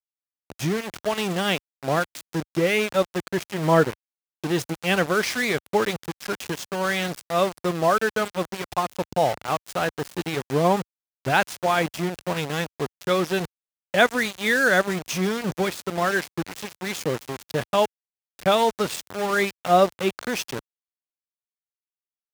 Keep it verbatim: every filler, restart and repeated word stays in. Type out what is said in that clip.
June twenty-ninth marks the Day of the Christian Martyr. It is the anniversary, according to church historians, of the martyrdom of the Apostle Paul outside the city of Rome. That's why June twenty-ninth was chosen. Every year, every June, Voice of the Martyrs produces resources to help tell the story of a Christian.